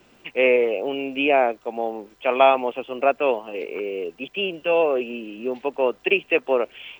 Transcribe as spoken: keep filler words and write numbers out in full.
eh, un día, como charlábamos hace un rato, eh, distinto y, y un poco triste por